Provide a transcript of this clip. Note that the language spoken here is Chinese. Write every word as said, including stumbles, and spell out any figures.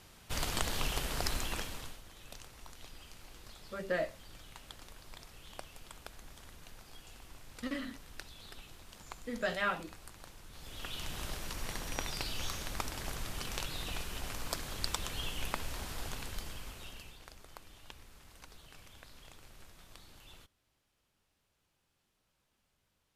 不对。日本料理。